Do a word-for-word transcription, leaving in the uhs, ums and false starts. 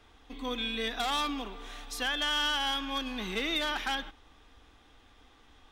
كل أمر سلام هي حتى